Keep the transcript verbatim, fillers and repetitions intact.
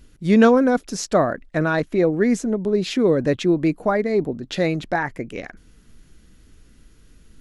You know enough to start, and I feel reasonably sure that you will be quite able to change back again.